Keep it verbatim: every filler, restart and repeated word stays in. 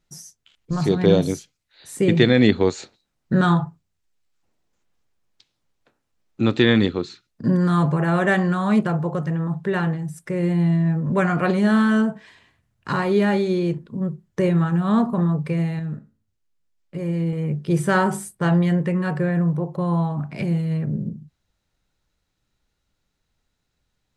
más o Siete menos. años. ¿Y Sí, tienen hijos? no, No tienen hijos. no, por ahora no y tampoco tenemos planes. Que, bueno, en realidad ahí hay un tema, ¿no? Como que eh, quizás también tenga que ver un poco. eh,